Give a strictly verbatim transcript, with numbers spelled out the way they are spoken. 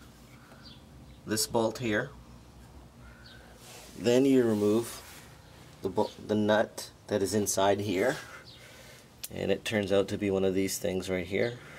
this bolt here. Then you remove the, the nut that is inside here, and it turns out to be one of these things right here.